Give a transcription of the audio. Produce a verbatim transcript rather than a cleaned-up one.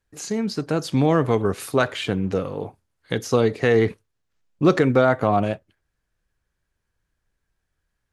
It seems that that's more of a reflection, though. It's like, hey, looking back on it,